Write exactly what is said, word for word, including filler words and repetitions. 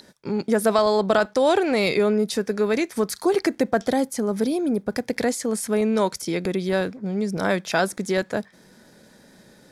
Я сдавала лабораторный, и он мне что-то говорит, вот сколько ты потратила времени, пока ты красила свои ногти? Я говорю, я, ну, не знаю, час где-то.